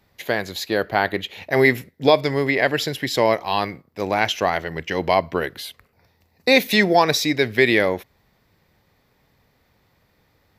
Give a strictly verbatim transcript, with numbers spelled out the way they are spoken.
fans of Scare Package, and we've loved the movie ever since we saw it on The Last Drive-In with Joe Bob Briggs. If you want to see the video